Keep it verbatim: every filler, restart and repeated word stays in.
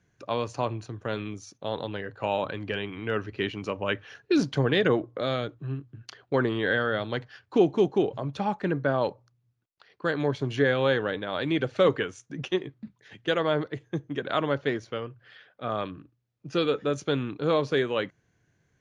I was talking to some friends on, on like a call and getting notifications of like, there's a tornado uh, warning in your area. I'm like, cool, cool, cool. I'm talking about Grant Morrison J L A right now. I need to focus. Get, get out of my get out of my face, phone. Um, so that that's been I'll say like